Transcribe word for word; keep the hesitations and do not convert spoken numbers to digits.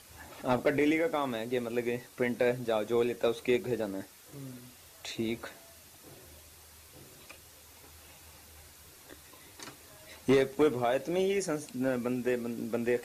आपका डेली का काम है कि मतलब कि प्रिंटर जा जो लेता है उसके घर जाना है? ठीक। ये पूरे भारत में ही बंदे बंदे